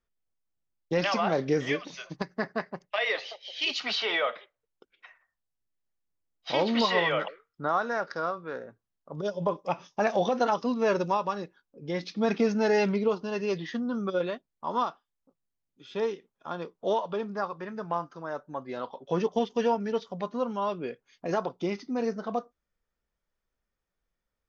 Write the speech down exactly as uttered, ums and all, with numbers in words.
Ne Gençlik var biliyor merkezi. musun? Hayır, hiçbir şey yok. Hiçbir Allah şey yok. Allah. Ne alaka abi? Abi bak, hani o kadar akıl verdim abi, hani gençlik merkezi nereye, Migros nereye diye düşündüm böyle, ama şey, hani o benim de benim de mantığıma yatmadı yani. Koca koskocaman Migros kapatılır mı abi? Hani ya bak, gençlik merkezini kapat,